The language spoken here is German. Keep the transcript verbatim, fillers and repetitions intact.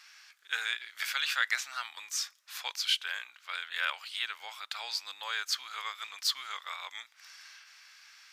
wir völlig vergessen haben, uns vorzustellen, weil wir ja auch jede Woche tausende neue Zuhörerinnen und Zuhörer haben.